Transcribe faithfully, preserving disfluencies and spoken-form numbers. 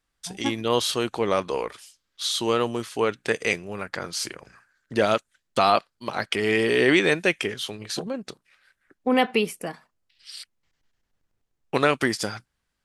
Y no soy colador. Sueno muy fuerte en una canción. Ya está más que evidente que es un instrumento. Una pista. Una pista.